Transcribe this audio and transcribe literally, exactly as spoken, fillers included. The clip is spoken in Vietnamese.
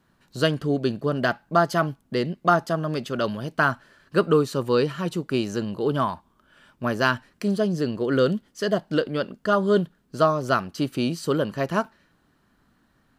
Doanh thu bình quân đạt ba trăm đến ba trăm năm mươi triệu đồng một hectare, gấp đôi so với hai chu kỳ rừng gỗ nhỏ. Ngoài ra, kinh doanh rừng gỗ lớn sẽ đạt lợi nhuận cao hơn do giảm chi phí số lần khai thác,